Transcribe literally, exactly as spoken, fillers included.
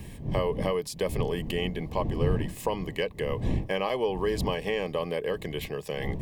how how it's definitely gained in popularity from the get-go. And I will raise my hand on that air conditioner thing.